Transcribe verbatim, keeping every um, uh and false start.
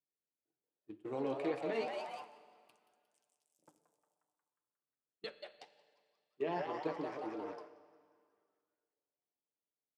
Did the roll okay for me? Yep. Yeah, I'm definitely happy with that.